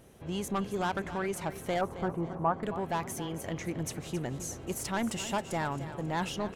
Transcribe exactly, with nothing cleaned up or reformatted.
These monkey laboratories have failed to produce marketable vaccines and treatments for humans. It's time to shut down the National